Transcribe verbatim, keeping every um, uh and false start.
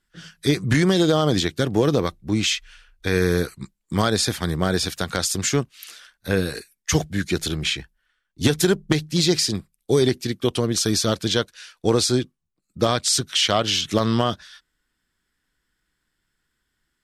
E, büyümeye de devam edecekler. Bu arada bak bu iş e, maalesef hani maaleseften kastım şu e, çok büyük yatırım işi. Yatırıp bekleyeceksin. O elektrikli otomobil sayısı artacak. Orası daha sık şarjlanma